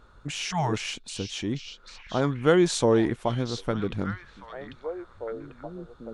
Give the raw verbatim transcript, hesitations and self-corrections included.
Sure, sh said she. I am very sorry if I have offended him.